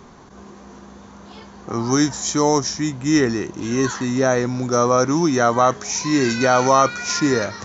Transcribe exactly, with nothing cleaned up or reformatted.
Вы все офигели, если я ему говорю, я вообще, я вообще